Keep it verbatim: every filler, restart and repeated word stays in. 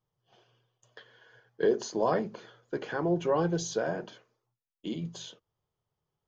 It's like the camel driver said, eat.